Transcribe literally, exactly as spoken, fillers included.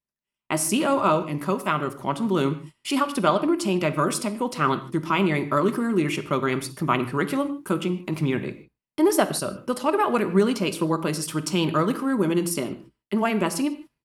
As C O O and co-founder of Quantum Bloom, she helps develop and retain diverse technical talent through pioneering early career leadership programs combining curriculum, coaching, and community. In this episode, they'll talk about what it really takes for workplaces to retain early career women in STEM and why investing in